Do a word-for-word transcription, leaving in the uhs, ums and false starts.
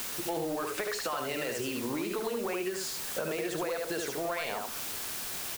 people who were fixed on him as he regally made his, uh, made his way up this ramp.